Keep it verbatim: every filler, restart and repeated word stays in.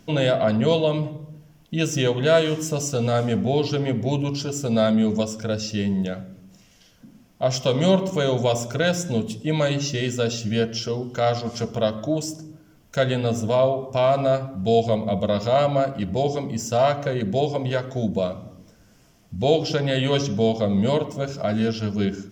анёлам і з'являюцца сынамі Божымі, будучы сынамі ў воскресення. А што мёртвыя ўваскрэснуць, і Майсей засведчыў, кажучы пра куст, калі назваў Пана Богам Абрагама і Богам Ісаака і Богам Якуба. Бог жа не ёсць Богам мёртвых, але жывых.